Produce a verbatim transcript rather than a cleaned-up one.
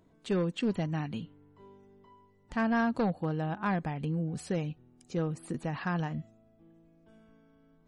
就住在那里。塔拉共活了二百零五岁，就死在哈兰。